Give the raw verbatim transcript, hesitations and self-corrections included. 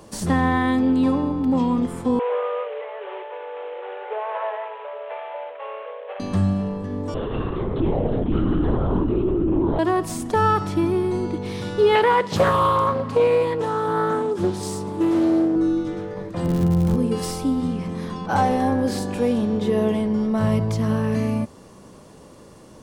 Sang nhung môn phu But I'd started, yet I jumped in on the sea. For you see, I am a stranger in my time.